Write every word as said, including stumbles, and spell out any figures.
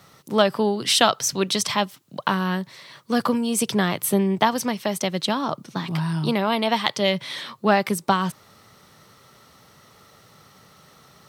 local shops would just have uh, local music nights, and that was my first ever job. Like, wow. you know, I never had to work as bar.